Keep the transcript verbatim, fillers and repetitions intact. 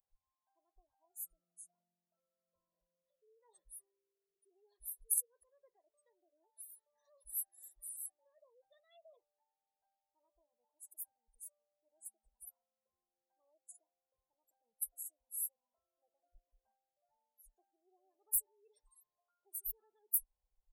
あなたを愛していました。君は、君は星の彼方から来たんだろう。まだ行かないで。あなたを残して去る私を許してください。もう一度、あなたと美しい星空を眺めたかった。きっと君はあの場所にいる。星空が美